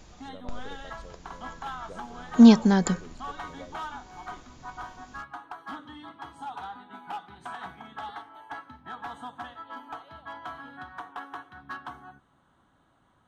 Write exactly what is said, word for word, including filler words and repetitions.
Нет, надо.